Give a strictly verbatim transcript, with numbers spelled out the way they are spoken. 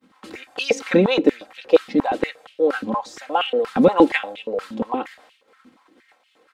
iscrivetevi perché ci date una grossa mano. A voi non cambia molto, ma